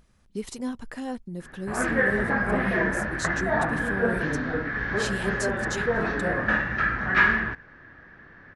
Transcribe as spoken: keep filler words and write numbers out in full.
Lifting up a curtain of closely woven vines which drooped before it, she entered the chapel door.